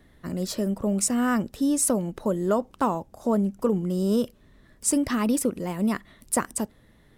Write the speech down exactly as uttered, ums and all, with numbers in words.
ในเชิงโครงสร้างที่ส่งผลลบต่อคนกลุ่มนี้ซึ่งท้ายที่สุดแล้วเนี่ยจะจะ